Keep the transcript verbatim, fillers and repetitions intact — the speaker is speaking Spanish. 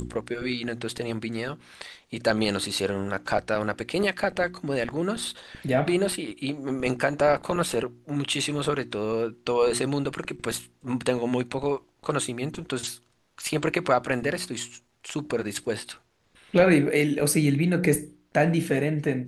su propio vino, entonces tenían viñedo y también nos hicieron una cata, una pequeña cata como de algunos ¿Ya? vinos y, y me encanta conocer muchísimo sobre todo todo ese mundo porque pues tengo muy poco conocimiento, entonces siempre que pueda aprender estoy s- súper dispuesto. Claro, y el, o sea, y el vino que es tan diferente